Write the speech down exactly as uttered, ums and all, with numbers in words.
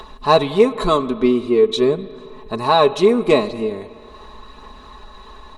How do you come to be here, Jim? And how'd you get here?